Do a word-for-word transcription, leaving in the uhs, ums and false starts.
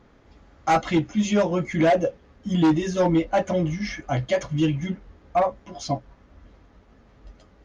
Après plusieurs reculades, il est désormais attendu à quatre virgule un pour cent.